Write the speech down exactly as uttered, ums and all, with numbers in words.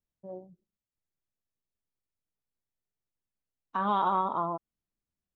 เอออ๋ออ๋ออ๋อ